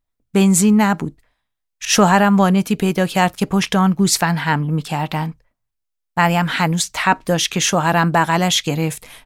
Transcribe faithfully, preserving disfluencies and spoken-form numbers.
بنزین نبود. شوهرم وانتی پیدا کرد که پشت آن گوسفند حمل می کردند. مریم هنوز تب داشت که شوهرم بغلش گرفت